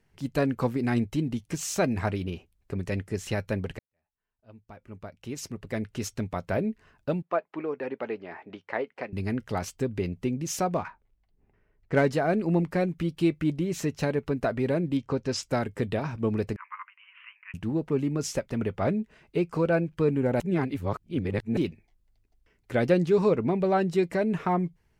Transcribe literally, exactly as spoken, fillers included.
Jangkitan covid sembilan belas dikesan hari ini. Kementerian Kesihatan berkata empat puluh empat kes merupakan kes tempatan, empat puluh daripadanya dikaitkan dengan kluster benteng di Sabah. Kerajaan umumkan P K P D secara pentadbiran di Kota Star Kedah bermula tengah malam ini sehingga dua puluh lima September depan, ekoran penularan yang ifak covid sembilan belas. Kerajaan Johor membelanjakan hampir